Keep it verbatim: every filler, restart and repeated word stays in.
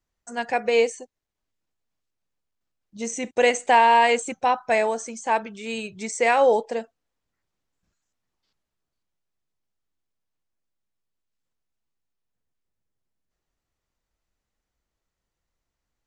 na cabeça de se prestar esse papel, assim, sabe? De, de ser a outra.